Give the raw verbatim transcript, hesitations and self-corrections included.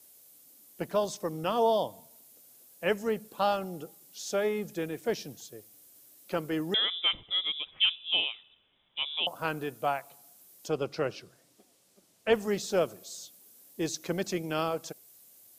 Because from now on, every pound saved in efficiency can be re- handed back to the Treasury. Every service is committing now to